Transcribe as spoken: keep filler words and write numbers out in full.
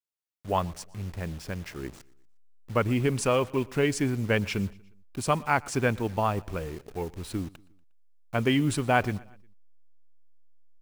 once in ten centuries. But he himself will trace his invention to some accidental byplay or pursuit, and the use of that in